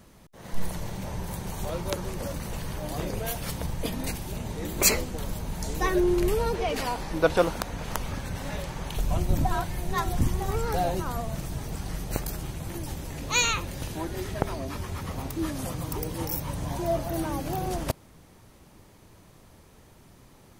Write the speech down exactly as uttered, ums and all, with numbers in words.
इधर चलो।